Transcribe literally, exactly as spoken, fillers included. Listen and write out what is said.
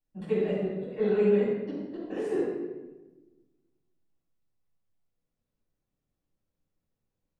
del el rímel.